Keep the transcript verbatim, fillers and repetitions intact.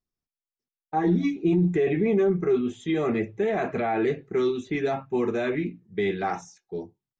Allí intervino en producciones teatrales producidas por David Belasco.